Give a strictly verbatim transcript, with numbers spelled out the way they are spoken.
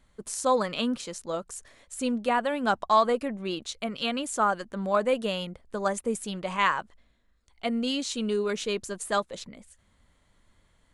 with sullen, anxious looks, seemed gathering up all they could reach, and Annie saw that the more they gained, the less they seemed to have. And these she knew were shapes of selfishness.